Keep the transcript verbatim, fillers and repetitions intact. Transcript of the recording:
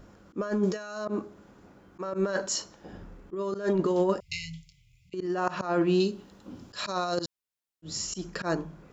Manda Mamat, Roland Goh, and Bilahari Kausikan.